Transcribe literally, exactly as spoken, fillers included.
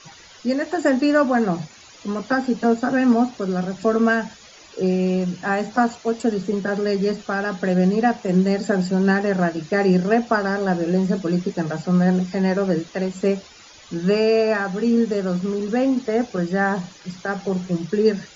Y en este sentido, bueno, como casi todos sabemos, pues la reforma eh, a estas ocho distintas leyes para prevenir, atender, sancionar, erradicar y reparar la violencia política en razón de género del trece de abril de dos mil veinte, pues ya está por cumplir